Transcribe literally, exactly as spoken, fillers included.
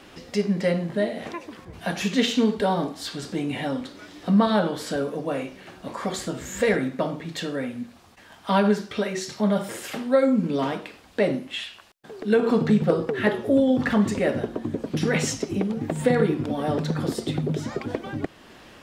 It didn't end there. A traditional dance was being held a mile or so away across the very bumpy terrain. I was placed on a throne-like bench. Local people had all come together, dressed in very wild costumes.